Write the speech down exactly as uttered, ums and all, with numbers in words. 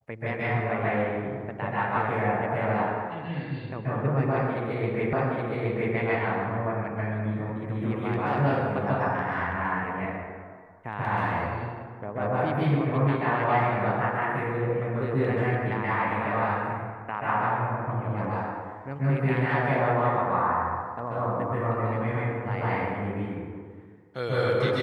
ไปแม่ไปในบรรดาดาราใช่ไหมล่ะแต่ผมรู้ว่าเองเองไปบ้านเองเองไปแม่เอาเพราะว่ามันมันมีดีดีมาเพิ่มมันต้องทำอาหารมาอย่างเงี้ยใช่แบบว่าพี่พี่มันมีได้ไว้เราทานได้คือมันคือให้กินได้แต่ว่าตาตาต้องมีอย่างว่าเรื่องคือหน้าแค่ว่าว่าแล้วก็จะเป็นว่าไม่ไม่ไม่ไหลมีมีเออจริง